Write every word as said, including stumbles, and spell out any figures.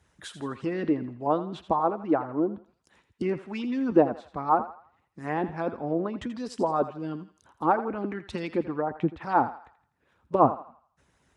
were hid in one spot of the island, if we knew that spot and had only to dislodge them, I would undertake a direct attack. But